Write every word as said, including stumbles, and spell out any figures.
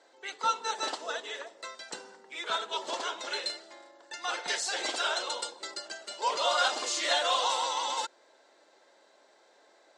Vizconde del Fuelle, hidalgo con hambre, marqués gitano, olor a puchero.